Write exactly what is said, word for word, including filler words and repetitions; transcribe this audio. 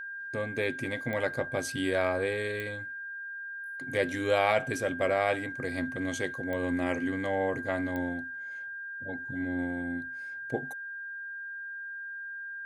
donde tiene como la capacidad de, de ayudar, de salvar a alguien, por ejemplo, no sé, como donarle un órgano o como... po-